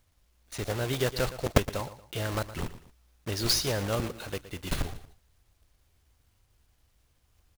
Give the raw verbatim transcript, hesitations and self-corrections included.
C'est un navigateur compétent et un matelot, mais aussi un homme avec des défauts.